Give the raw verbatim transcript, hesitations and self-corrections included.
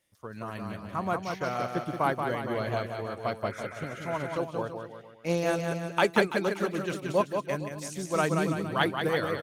for a nine mil. How much uh, fifty-five grand do I have for a five five six? So on and so forth. And I can, can literally just look and see what I need right there.